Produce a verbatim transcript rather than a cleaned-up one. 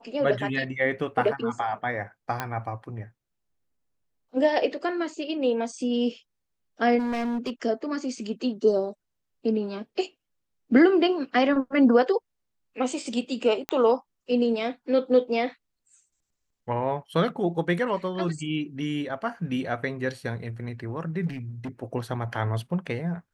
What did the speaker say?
kakinya udah Bajunya kaki dia itu udah tahan pingsan. apa-apa ya, tahan apapun ya. Enggak, itu kan masih ini, masih Iron Man tiga tuh masih segitiga ininya. Eh, belum deng, Iron Man dua tuh masih segitiga itu loh ininya, nut-nutnya. Oh, soalnya ku, ku pikir waktu lu Apa di sih? di apa di Avengers yang Infinity War dia di- dipukul sama Thanos pun kayaknya